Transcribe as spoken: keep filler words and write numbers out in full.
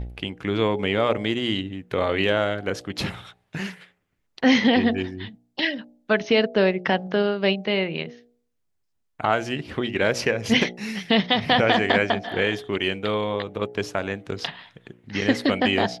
que incluso me iba a dormir y todavía la escuchaba. Sí, sí, sí. Por cierto, el canto veinte de diez. Ah, sí, uy, gracias. Gracias, gracias. Ve descubriendo dotes, talentos eh, bien escondidos.